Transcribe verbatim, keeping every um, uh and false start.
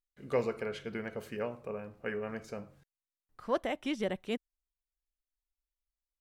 gazdakereskedőnek a fia, talán, ha jól emlékszem. Kotek kisgyerekként